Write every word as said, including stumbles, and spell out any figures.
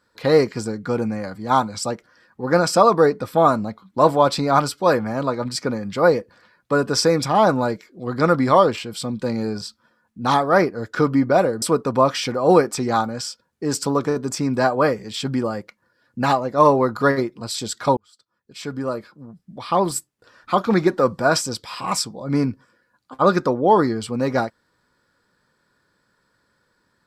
okay because they're good and they have Giannis. Like, we're going to celebrate the fun. Like, love watching Giannis play, man. Like, I'm just going to enjoy it. But at the same time, like, we're going to be harsh if something is not right or could be better. That's what the Bucks should owe it to Giannis, is to look at the team that way. It should be like, not like, oh, we're great, let's just coast. It should be like, how's how can we get the best as possible? I mean, I look at the Warriors when they got